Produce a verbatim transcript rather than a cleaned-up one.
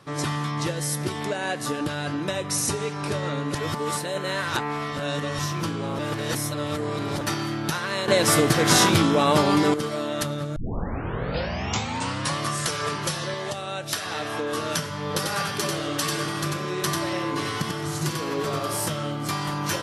Just be glad you're not Mexican. So put you on the run. So better watch out for the